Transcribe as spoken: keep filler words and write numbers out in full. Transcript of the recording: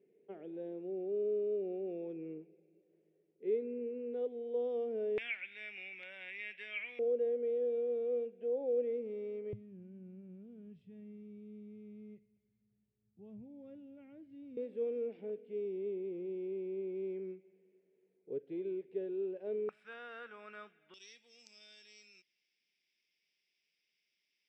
يعلمون إن الله يعلم ما يدعون من دونه من شيء وهو العزيز الحكيم وتلك الأمثال نضربها